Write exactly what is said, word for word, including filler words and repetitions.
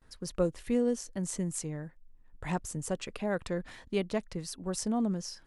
was both fearless and sincere. Perhaps in such a character, the adjectives were synonymous.